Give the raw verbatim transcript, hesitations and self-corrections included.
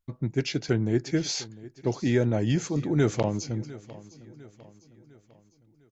Digital Natives doch eher naiv und unerfahren sind.